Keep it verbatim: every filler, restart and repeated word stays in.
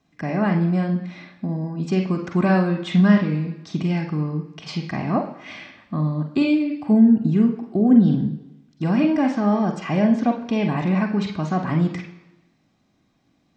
까요? 아니면 어, 이제 곧 돌아올 주말을 기대하고 계실까요? 어, 일공육오 님 여행 가서 자연스럽게 말을 하고 싶어서 많이 듣